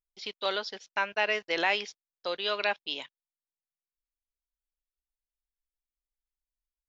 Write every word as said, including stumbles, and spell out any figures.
solicitó los estándares de la historiografía.